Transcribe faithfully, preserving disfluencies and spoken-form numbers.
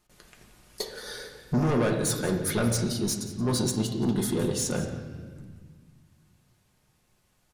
Nur weil es rein pflanzlich ist, muss es nicht ungefährlich sein.